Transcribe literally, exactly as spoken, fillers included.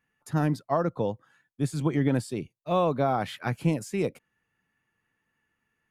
Times article, this is what you're going to see. Oh gosh, I can't see it.